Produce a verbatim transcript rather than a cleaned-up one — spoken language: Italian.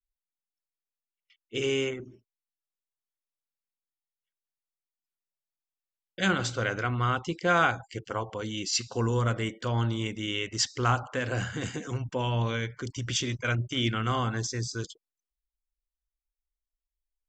E è una storia drammatica che però poi si colora dei toni di, di splatter un po' eh, tipici di Tarantino, no? Nel senso,